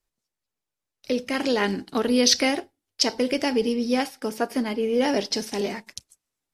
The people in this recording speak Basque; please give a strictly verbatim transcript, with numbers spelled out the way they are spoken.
Elkarlan horri esker, txapelketa biribilaz gozatzen ari dira bertsozaleak.